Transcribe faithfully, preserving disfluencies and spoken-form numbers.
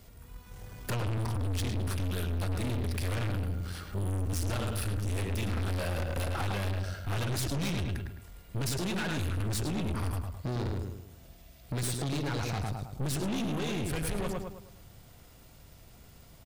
طبعا ممكن شيء في التقديم الكرام ومصدرك في الجهادين على على على مسؤولين مسؤولين عليه مسؤولين محافظة مسؤولين على الحافظ مسؤولين وين في الوقت